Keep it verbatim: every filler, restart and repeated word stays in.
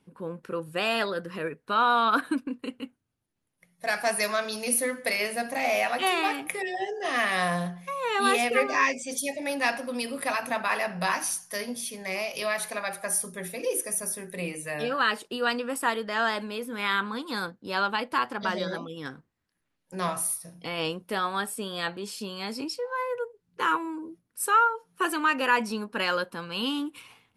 comprou vela do Harry Potter. Pra fazer uma mini surpresa pra ela, que É, bacana! é, eu E acho é que é um. verdade, você tinha comentado comigo que ela trabalha bastante, né? Eu acho que ela vai ficar super feliz com essa surpresa. Eu acho. E o aniversário dela é mesmo, é amanhã. E ela vai estar trabalhando Uhum. amanhã. Nossa. É, então, assim, a bichinha, a gente vai dar um. Só fazer um agradinho pra ela também.